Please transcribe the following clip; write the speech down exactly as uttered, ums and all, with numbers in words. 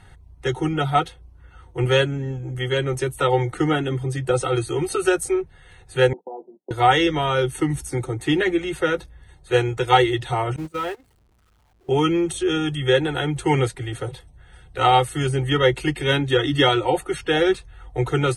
der Kunde hat. Und werden, wir werden uns jetzt darum kümmern, im Prinzip das alles umzusetzen. Es werden drei mal fünfzehn Container geliefert. Es werden drei Etagen sein. Und äh, die werden in einem Turnus geliefert. Dafür sind wir bei Clickrent ja ideal aufgestellt und können das